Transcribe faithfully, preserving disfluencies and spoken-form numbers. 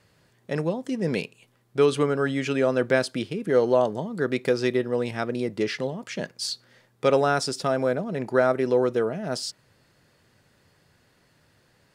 And wealthy than me. Those women were usually on their best behavior a lot longer because they didn't really have any additional options. But alas, as time went on and gravity lowered their ass,